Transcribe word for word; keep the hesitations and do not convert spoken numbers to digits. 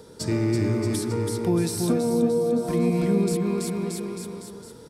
Seus, pois sobre os